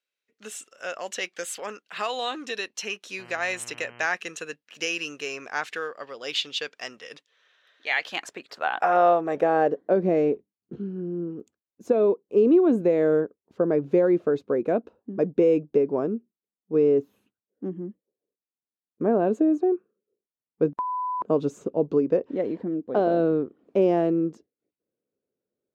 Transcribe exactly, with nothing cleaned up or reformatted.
this. Uh, I'll take this one. How long did it take you guys mm. to get back into the dating game after a relationship ended? Yeah, I can't speak to that. Oh my god. Okay. So Amy was there for my very first breakup, mm-hmm. my big, big one with. Mm-hmm. Am I allowed to say his name? With. I'll just I'll bleep it. Yeah, you can bleep uh, it. And